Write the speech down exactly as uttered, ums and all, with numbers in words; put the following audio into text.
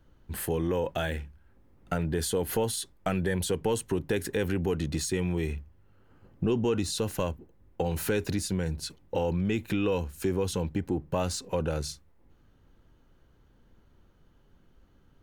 for law I and they suppose and them suppose protect everybody the same way. Nobody suffer unfair treatment or make law favor some people pass others.